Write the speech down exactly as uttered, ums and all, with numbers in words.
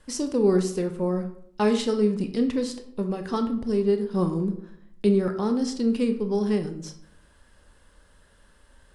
So the worse, therefore, I shall leave the interest of my contemplated home in your honest and capable hands.